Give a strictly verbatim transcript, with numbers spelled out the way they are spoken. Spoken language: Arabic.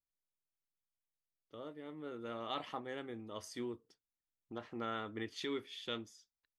طب يا عم ده ارحم هنا من اسيوط، ده احنا بنتشوي في الشمس.